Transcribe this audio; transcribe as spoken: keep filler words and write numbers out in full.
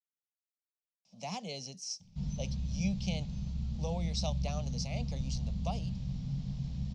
That is, it's like you can lower yourself down to this anchor using the bite,